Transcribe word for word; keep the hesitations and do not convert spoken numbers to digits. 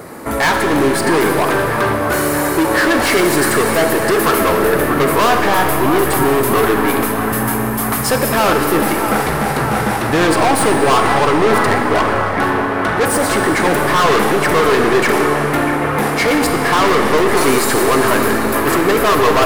after the move steering block. We could change this to affect a different motor, but for our path, we need to move motor B. Set the power to fifty. There is also a block called a move tank block. This lets you control the power of each motor individually. Change the power of both of these to one hundred, which will make our robot